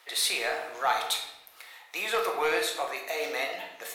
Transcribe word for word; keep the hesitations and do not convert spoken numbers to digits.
to see her right. These are the words of the Amen, the